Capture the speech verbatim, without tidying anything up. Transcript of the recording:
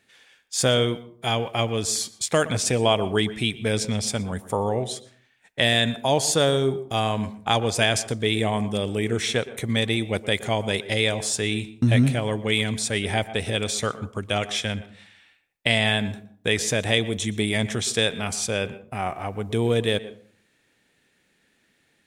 So I, I was starting to see a lot of repeat business and referrals. And also, um, I was asked to be on the leadership committee, what they call the A L C mm-hmm. at Keller Williams. So you have to hit a certain production. And they said, hey, would you be interested? And I said, uh, I would do it if